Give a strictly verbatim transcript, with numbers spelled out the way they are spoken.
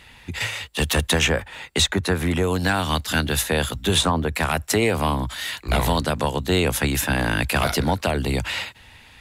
Est-ce que tu as vu Léonard en train de faire deux ans de karaté avant, avant d'aborder, enfin il fait un karaté ah. mental d'ailleurs.